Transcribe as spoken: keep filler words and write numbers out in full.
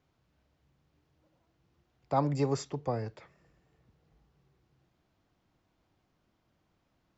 там где выступает